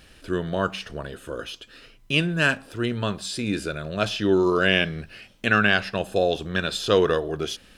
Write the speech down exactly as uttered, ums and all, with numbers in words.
through March twenty-first. In that three-month season, unless you were in International Falls, Minnesota, or the